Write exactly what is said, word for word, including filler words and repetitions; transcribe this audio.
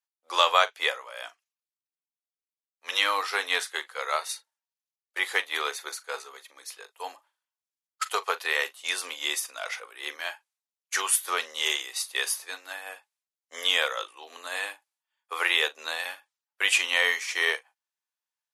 Глава первая. Мне уже несколько раз приходилось высказывать мысль о том, что патриотизм есть в наше время чувство неестественное, неразумное, вредное, причиняющее